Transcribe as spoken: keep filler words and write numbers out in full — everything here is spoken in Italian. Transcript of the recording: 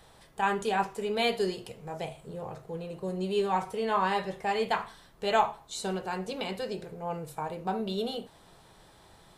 tanti altri metodi che vabbè io alcuni li condivido, altri no, eh, per carità, però ci sono tanti metodi per non fare bambini.